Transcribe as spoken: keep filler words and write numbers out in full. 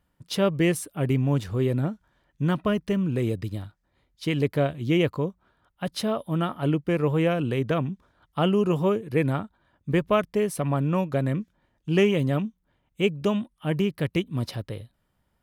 ᱟᱪᱪᱷᱟ ᱵᱮᱥ ᱟᱹᱰᱤ ᱢᱚᱸᱡᱽ ᱦᱳᱭᱮᱱᱟ ᱱᱟᱯᱟᱭ ᱛᱮᱢ ᱞᱟᱹᱭ ᱟᱹᱫᱤᱧᱟ ᱪᱮᱫ ᱞᱮᱠᱟ ᱤᱭᱟᱹᱭᱟᱠᱚ ᱾ ᱟᱪᱪᱷᱟ ᱚᱱᱟ ᱟᱞᱩᱯᱮ ᱨᱚᱦᱚᱭᱟ ᱞᱟᱹᱭ ᱫᱟᱢ ᱟᱞᱩ ᱨᱚᱦᱚᱭ ᱨᱮᱱᱟᱜ ᱵᱮᱯᱟᱨ ᱛᱮ ᱥᱟᱢᱟᱱᱱᱚ ᱜᱟᱱᱮᱢ ᱞᱟᱹᱭ ᱟᱹᱧᱟᱢ ᱮᱠᱫᱚᱢ ᱟᱹᱰᱤ ᱠᱟᱹᱴᱤᱡ ᱢᱟᱪᱷᱟᱛᱮ?